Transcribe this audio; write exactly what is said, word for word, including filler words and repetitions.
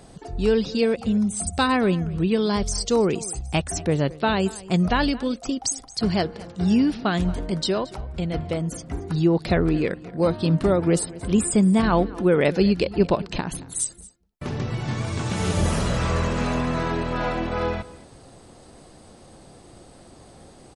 You'll hear inspiring real-life stories, expert advice, and valuable tips to help you find a job and advance your career. Work in Progress. Listen now wherever you get your podcasts.